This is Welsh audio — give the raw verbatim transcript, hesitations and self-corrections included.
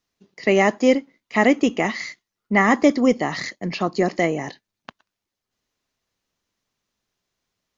Creadur caredigach na dedwyddach yn rhodio'r ddaear.